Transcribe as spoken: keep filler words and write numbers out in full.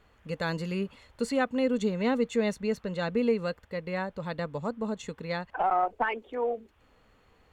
ਗੀਤਾਂਜਲੀ, ਤੁਸੀਂ ਆਪਣੇ ਰੁਝੇਵਿਆਂ ਵਿੱਚੋਂ ਐਸ ਬੀ ਐਸ ਪੰਜਾਬੀ ਲਈ ਵਕਤ ਕੱਢਿਆ, ਤੁਹਾਡਾ ਬਹੁਤ ਬਹੁਤ ਸ਼ੁਕਰੀਆ। Thank you.